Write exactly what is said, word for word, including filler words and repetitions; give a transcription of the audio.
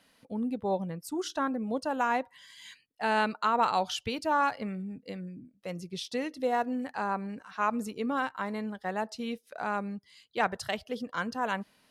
ungeborenen Zustand im Mutterleib, ähm, aber auch später, im, im, wenn sie gestillt werden, ähm, haben sie immer einen relativ ähm, ja, beträchtlichen Anteil an